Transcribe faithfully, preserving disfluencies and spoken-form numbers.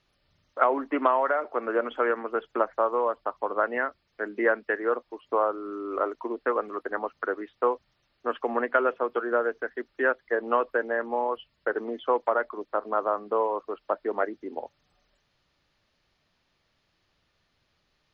a última hora, cuando ya nos habíamos desplazado hasta Jordania, el día anterior, justo al, al cruce, cuando lo teníamos previsto, nos comunican las autoridades egipcias que no tenemos permiso para cruzar nadando su espacio marítimo.